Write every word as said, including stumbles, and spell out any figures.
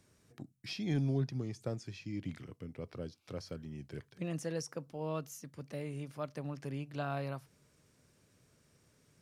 Și în ultimă instanță și riglă pentru a tra- trasa linii drepte. Bineînțeles că poți, puteai foarte mult rigla, era